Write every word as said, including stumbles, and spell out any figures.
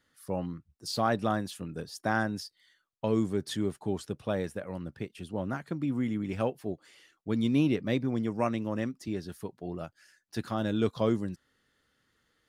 from the sidelines, from the stands, over to, of course, the players that are on the pitch as well. And that can be really, really helpful when you need it. Maybe when you're running on empty as a footballer, to kind of look over and